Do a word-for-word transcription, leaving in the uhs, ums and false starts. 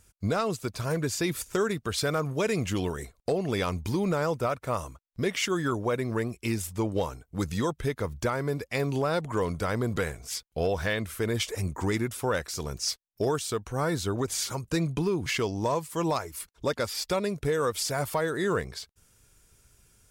Now's the time to save thirty percent on wedding jewelry, only on Blue Nile dot com. Make sure your wedding ring is the one with your pick of diamond and lab-grown diamond bands, all hand-finished and graded for excellence. Or surprise her with something blue she'll love for life, like a stunning pair of sapphire earrings.